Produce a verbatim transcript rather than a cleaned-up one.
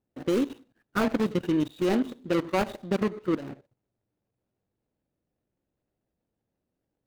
Mateix, altres definicions del cos de ruptura.